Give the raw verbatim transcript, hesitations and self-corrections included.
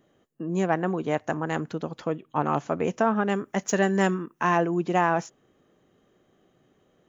nyilván nem úgy értem, ha nem tudod, hogy analfabéta, hanem egyszerűen nem áll úgy rá az